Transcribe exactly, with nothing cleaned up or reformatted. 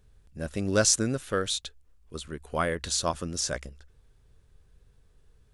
Nothing less than the first was required to soften the second.